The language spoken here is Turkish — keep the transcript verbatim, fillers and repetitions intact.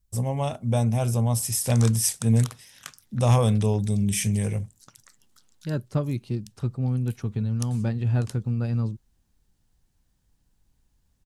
ama ben her zaman sistem ve disiplinin daha önde olduğunu düşünüyorum. Ya tabii ki takım oyunu da çok önemli ama bence her takımda en az